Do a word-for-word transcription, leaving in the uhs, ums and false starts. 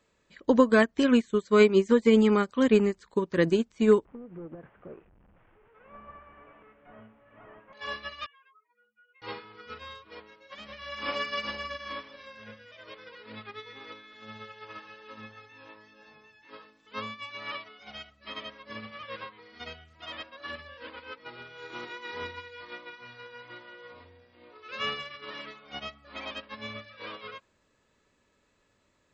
obogatili su svojim izvođenjima klarinetsku tradiciju u Bugarskoj.